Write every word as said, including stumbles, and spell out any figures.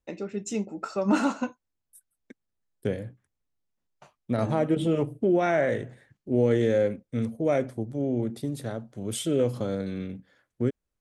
也就是进骨科嘛。对，哪怕就是户外，我也嗯，户外徒步听起来不是很危